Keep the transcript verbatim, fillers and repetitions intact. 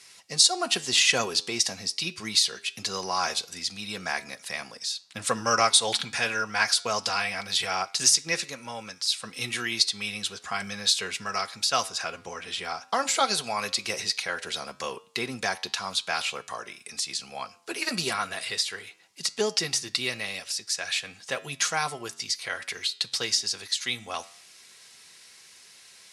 And so much of this show is based on his deep research into the lives of these media magnate families. And from Murdoch's old competitor Maxwell dying on his yacht, to the significant moments from injuries to meetings with prime ministers Murdoch himself has had aboard his yacht, Armstrong has wanted to get his characters on a boat, dating back to Tom's bachelor party in season one. But even beyond that history, it's built into the D N A of Succession that we travel with these characters to places of extreme wealth.